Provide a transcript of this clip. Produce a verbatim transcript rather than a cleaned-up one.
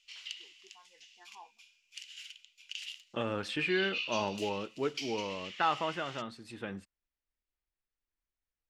有这方面的偏好吗？呃，其实呃，我我我大方向上是计算机。